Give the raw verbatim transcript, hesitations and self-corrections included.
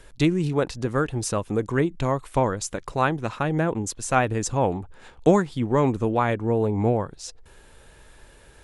Daily he went to divert himself in the great dark forest that climbed the high mountains beside his home, or he roamed the wide rolling moors.